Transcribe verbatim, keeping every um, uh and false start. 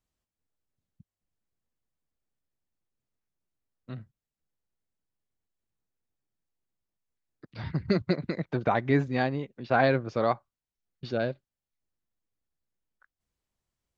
مم. انت بتعجزني يعني، مش عارف بصراحة. مش عارف.